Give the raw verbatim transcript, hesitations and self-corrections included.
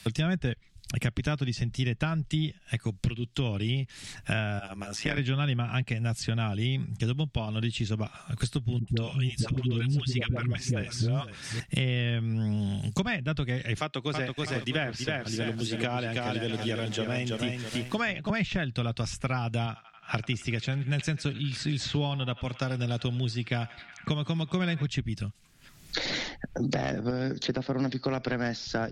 Ultimamente è capitato di sentire tanti ecco, produttori, eh, ma sia regionali ma anche nazionali, che dopo un po' hanno deciso, bah, a questo punto inizio a produrre musica per me stesso. E, um, com'è, dato che hai fatto cose, fatto cose diverse, diverse a livello musicale, anche a livello di arrangiamenti, com'è, com'è hai scelto la tua strada artistica, cioè nel senso il, il suono da portare nella tua musica, come, come, come l'hai concepito? Beh, c'è da fare una piccola premessa.